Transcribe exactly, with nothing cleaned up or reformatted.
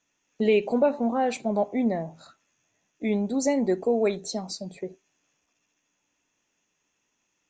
Les combats font rage pendant une heure, une douzaine de Koweïtiens sont tués.